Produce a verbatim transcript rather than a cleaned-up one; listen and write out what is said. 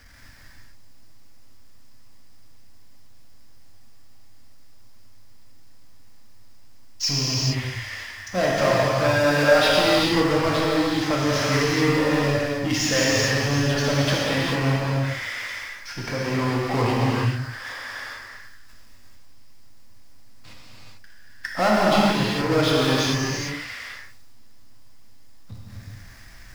Sim, sim. É, então, é, acho que o problema de, de fazer filme é, e séries é justamente o tempo, né? Fica meio corrido. Ah, não, diga, eu gosto de ver.